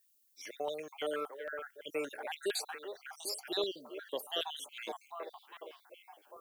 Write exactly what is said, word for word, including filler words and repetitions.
join her. I mean, I just still the